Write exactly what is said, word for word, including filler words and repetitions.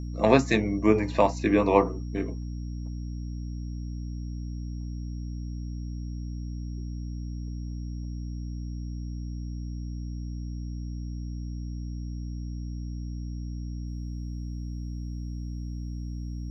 En vrai, c'était une bonne expérience, c'était bien drôle, mais bon.